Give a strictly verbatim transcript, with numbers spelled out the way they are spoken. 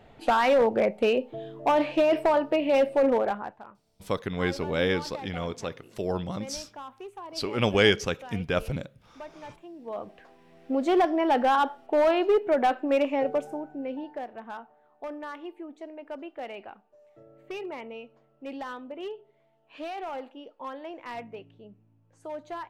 Dry हो गए थे और हेयर फॉल पे हेयर फॉल हो रहा था. Fucking ways away is, you know, it's like four months. So in a way it's like indefinite. But nothing worked. मुझे लगने लगा अब कोई भी प्रोडक्ट मेरे हेयर पर सूट नहीं कर रहा और ना ही फ्यूचर में कभी करेगा. फिर मैंने नीलांबरी हेयर ऑयल की ऑनलाइन ऐड देखी. सोचा